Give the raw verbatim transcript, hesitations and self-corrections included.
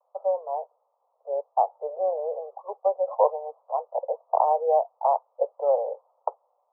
Además, eh, Pasolini, un grupo de jóvenes canta esta aria a Ettore.